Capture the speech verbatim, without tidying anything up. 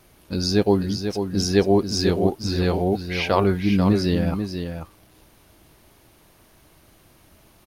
zéro huit zéro zéro zéro zéro Charleville-Mézières